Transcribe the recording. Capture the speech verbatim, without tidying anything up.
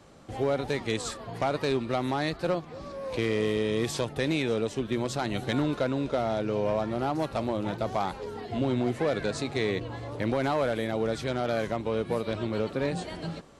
Fuerte, que es parte de un plan maestro que es sostenido en los últimos años, que nunca, nunca lo abandonamos, estamos en una etapa muy, muy fuerte, así que en buena hora la inauguración ahora del campo de deportes número tres.